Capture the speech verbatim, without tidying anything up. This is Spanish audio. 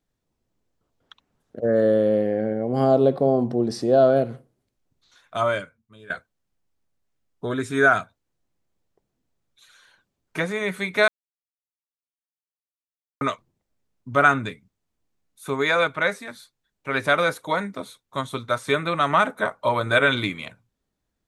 Eh, vamos a darle con publicidad, a ver. A ver, mira. Publicidad. ¿Qué significa? Bueno, branding. Subida de precios, realizar descuentos, consultación de una marca o vender en línea.